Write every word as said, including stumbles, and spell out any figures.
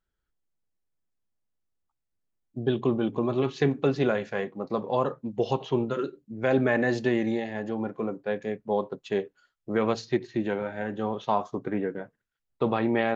बिल्कुल बिल्कुल, मतलब सिंपल सी लाइफ है एक, मतलब और बहुत सुंदर वेल मैनेज्ड एरिया है, जो मेरे को लगता है कि एक बहुत अच्छे व्यवस्थित सी जगह है, जो साफ सुथरी जगह है। तो भाई मैं